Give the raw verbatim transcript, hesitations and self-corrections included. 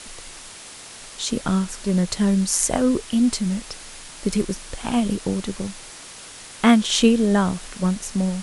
she asked in a tone so intimate that it was barely audible, and she laughed once more.